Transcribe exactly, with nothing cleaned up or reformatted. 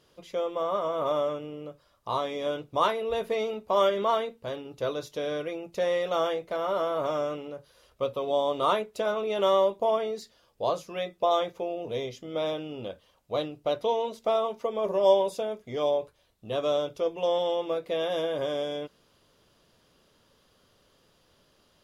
Shaman. I earned my living by my pen, tell a stirring tale I can. But the one I tell you now, boys, was writ by foolish men, when petals fell from a rose of York, never to bloom again.